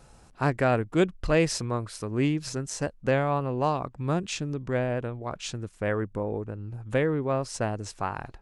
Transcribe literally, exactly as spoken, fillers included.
I got a good place amongst the leaves and sat there on a log, munching the bread and watching the ferry boat, and very well satisfied.